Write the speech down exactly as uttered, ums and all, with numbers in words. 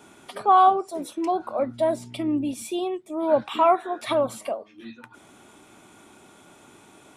Clouds of smoke or dust can be seen through a powerful telescope.